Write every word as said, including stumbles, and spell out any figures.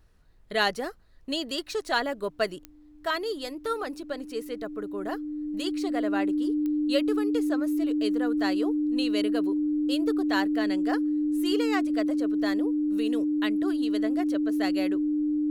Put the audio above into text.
రాజా, నీ దీక్ష చాలా గొప్పది, కాని ఎంతో మంచి పని చేసేటప్పుడు కూడా, దీక్షగలవాడికి, ఎటువంటి సమస్యలు ఎదురవుతాయో, నీవెరుగవు, ఇందుకు తార్కాణంగా, శీలయాజి కథ చెబుతాను, విను అంటూ ఈ విధంగా చెప్పసాగాడు.